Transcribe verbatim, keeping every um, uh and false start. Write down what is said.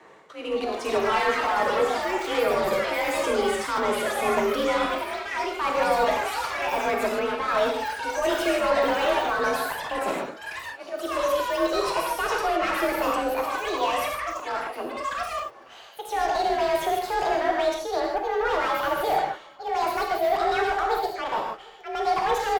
Pleading guilty to wire fraud is thirty-three-year-old Paris Denise Thomas of San Bernardino, thirty-five-year-old Edwards of Green Valley, and forty-two-year-old Maria Ramos Hilton. Their guilty pleas bring each a statutory maximum sentence of three years with no imprisonment. Six-year-old Aiden Reyes, who was killed in a road rage shooting, will be memorialized at a zoo. Aiden Reyes liked the zoo and now will always be part of it. On Monday, the Orange County